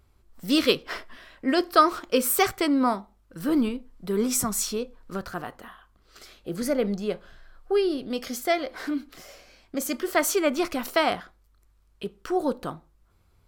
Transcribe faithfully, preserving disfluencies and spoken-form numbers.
virer. Le temps est certainement venu de licencier votre avatar. Et vous allez me dire, oui, mais Christelle, mais c'est plus facile à dire qu'à faire. Et pour autant,